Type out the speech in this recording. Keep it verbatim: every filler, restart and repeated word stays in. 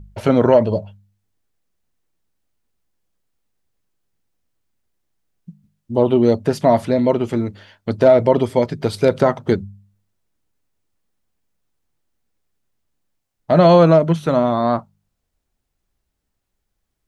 افلام الرعب بقى. برضو بتسمع افلام برضو في ال... بتاع برضو في وقت التسلية بتاعك كده؟ انا اه لا بص انا